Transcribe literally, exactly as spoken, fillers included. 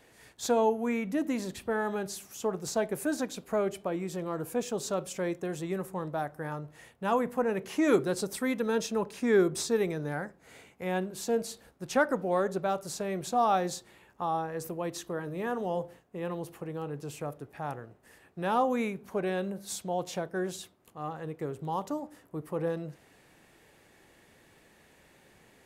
So we did these experiments, sort of the psychophysics approach, by using artificial substrate. There's a uniform background. Now we put in a cube. That's a three-dimensional cube sitting in there. And since the checkerboard's about the same size uh, as the white square in the animal, the animal's putting on a disruptive pattern. Now we put in small checkers, uh, and it goes Montel. We put in